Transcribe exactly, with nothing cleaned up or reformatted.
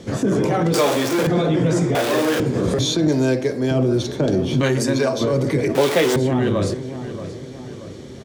The camera's on, you still can't you pressing go. He's singing there, get me out of this cage. But he's outside the cage. Okay, so you realise it.